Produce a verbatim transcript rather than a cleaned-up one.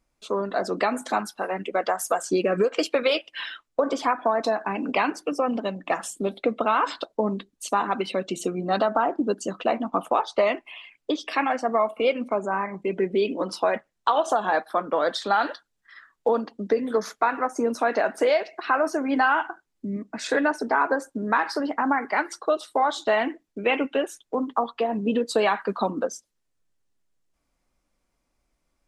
und also ganz transparent über das, was Jäger wirklich bewegt. Und ich habe heute einen ganz besonderen Gast mitgebracht. Und zwar habe ich heute die Serena dabei, die wird sich auch gleich nochmal vorstellen. Ich kann euch aber auf jeden Fall sagen, wir bewegen uns heute außerhalb von Deutschland und bin gespannt, was sie uns heute erzählt. Hallo Serena, schön, dass du da bist. Magst du dich einmal ganz kurz vorstellen, wer du bist und auch gern, wie du zur Jagd gekommen bist?